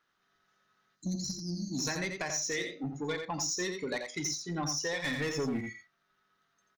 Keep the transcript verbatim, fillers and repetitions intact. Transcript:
Aux années passées, on pourrait penser que la crise financière est révolue.